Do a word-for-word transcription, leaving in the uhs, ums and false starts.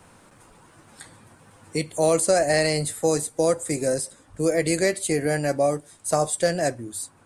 It also arranges for sports figures to educate children about substance abuse.